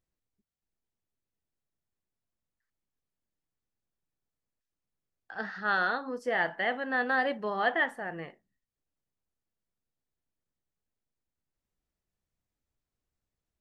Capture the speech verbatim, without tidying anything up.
हाँ, मुझे आता है बनाना। अरे बहुत आसान है।